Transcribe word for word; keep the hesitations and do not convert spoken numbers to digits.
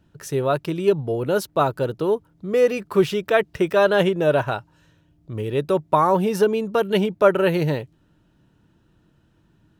सेवा के लिए बोनस पाकर तो मेरी खुशी का ठिकाना ही न रहा। मेरे तो पाँव ही ज़मीन पर नहीं पड़ रहे हैं।